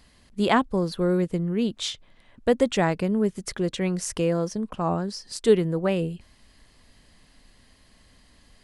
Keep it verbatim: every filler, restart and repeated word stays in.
The apples were within reach, but the dragon, with its glittering scales and claws, stood in the way.